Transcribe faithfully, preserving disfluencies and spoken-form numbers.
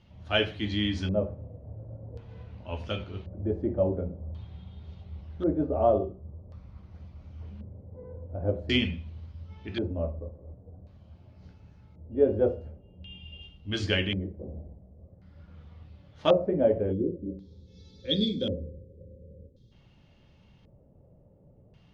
five kilograms is enough of the desi cow dung. So it is all. I have seen it is not proper. Yes, just misguiding it. First thing I tell you, any dung